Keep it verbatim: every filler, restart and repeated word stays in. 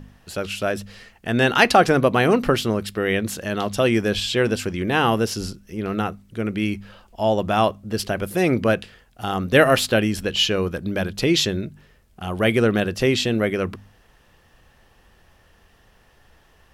this exercise. And then I talked to them about my own personal experience, and I'll tell you this, share this with you now. This is, you know, not going to be all about this type of thing, but um, there are studies that show that meditation, uh, regular meditation, regular